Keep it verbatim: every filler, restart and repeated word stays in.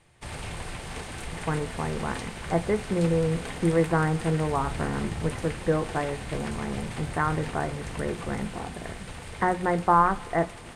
twenty twenty-one. At this meeting, he resigned from the law firm, which was built by his family and founded by his great-grandfather. As my boss at